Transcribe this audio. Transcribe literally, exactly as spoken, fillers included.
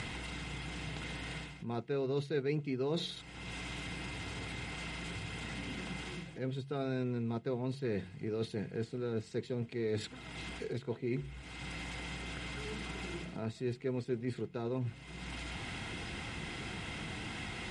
Mateo doce, veintidós. Hemos estado en Mateo once y doce. Esta es la sección que es, escogí. Así es que hemos disfrutado.